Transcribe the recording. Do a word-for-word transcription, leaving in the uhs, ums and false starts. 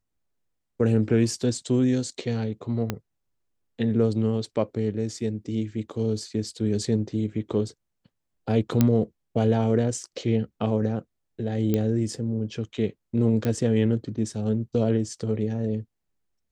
Por ejemplo, he visto estudios que hay como en los nuevos papeles científicos y estudios científicos, hay como palabras que ahora la I A dice mucho que nunca se habían utilizado en toda la historia de,